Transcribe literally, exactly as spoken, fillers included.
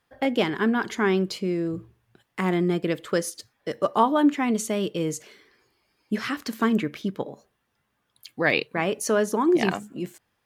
Again, I'm not trying to add a negative twist. All I'm trying to say is you have to find your people. Right. Right. So as long as yeah. you you